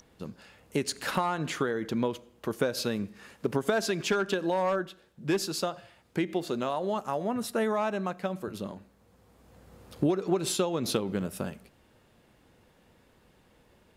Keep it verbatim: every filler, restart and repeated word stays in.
It's contrary to most professing, the professing church at large. This is some, people say, no, I want, I want to stay right in my comfort zone. What, what is so-and-so going to think?